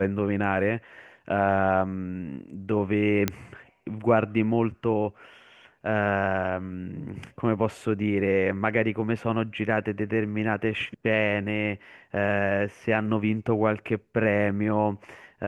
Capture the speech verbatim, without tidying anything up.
a indovinare, ehm, dove guardi molto, ehm, come posso dire, magari come sono girate determinate scene, eh, se hanno vinto qualche premio,